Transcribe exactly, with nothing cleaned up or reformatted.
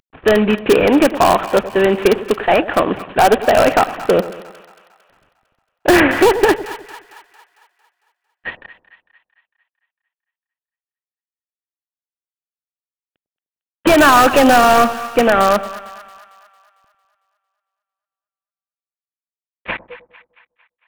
du ein V P N gebraucht, dass du in Facebook reinkommst. War das bei euch auch so? Genau, genau, genau.